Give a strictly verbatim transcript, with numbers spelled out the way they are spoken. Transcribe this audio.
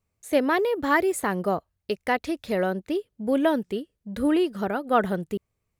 ସେମାନେ ଭାରି ସାଙ୍ଗ, ଏକାଠି ଖେଳନ୍ତି, ବୁଲନ୍ତି, ଧୂଳିଘର ଗଢ଼ନ୍ତି ।